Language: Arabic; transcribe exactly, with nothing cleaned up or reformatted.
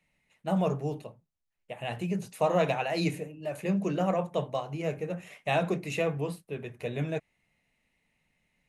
انها مربوطه. يعني هتيجي تتفرج على اي ف... الافلام كلها رابطه ببعضيها كده. يعني انا كنت شايف بوست بتكلم لك